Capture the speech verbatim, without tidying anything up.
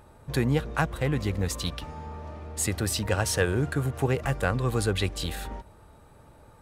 tenir après le diagnostic. C'est aussi grâce à eux que vous pourrez atteindre vos objectifs.